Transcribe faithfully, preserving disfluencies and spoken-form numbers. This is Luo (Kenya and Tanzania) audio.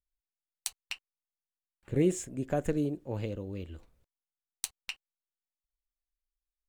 Chris gi Kathrine ohero welo